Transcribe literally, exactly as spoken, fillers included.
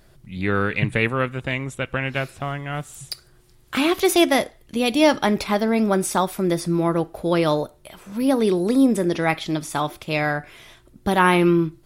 you're in favor of the things that Bernadette's telling us? I have to say that the idea of untethering oneself from this mortal coil really leans in the direction of self-care, but I'm